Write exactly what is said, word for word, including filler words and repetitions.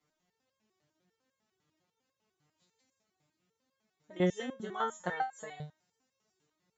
Режим демонстрации.